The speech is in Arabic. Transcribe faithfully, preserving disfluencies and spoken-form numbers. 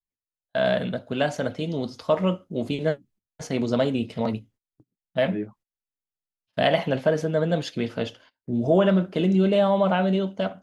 آه، انك كلها سنتين وتتخرج، وفي ناس هيبقوا زمايلي كمالي، فاهم؟ ايوه. فقال احنا الفرق سنه بينا مش كبير فشخ. وهو لما بيكلمني يقول لي يا عمر عامل ايه وبتاع،